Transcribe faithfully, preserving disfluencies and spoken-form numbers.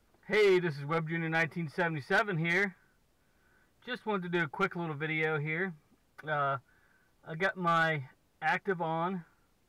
Hey, this is Web Junior nineteen seventy-seven here. Just wanted to do a quick little video here. Uh, I got my Active On